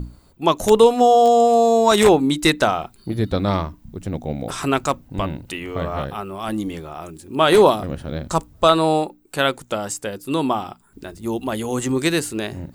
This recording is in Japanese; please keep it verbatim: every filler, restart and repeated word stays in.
まあ子供はよう見てた見てたなうちの子も花かっぱっていう、うんはいはい、あのアニメがあるんですよ。まあ要は、ね、カッパのキャラクターしたやつのまあなんてよまあ幼児向けですね、